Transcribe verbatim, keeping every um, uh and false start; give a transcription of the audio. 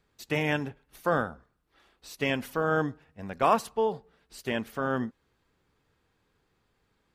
Stand firm. Stand firm in the gospel. Stand firm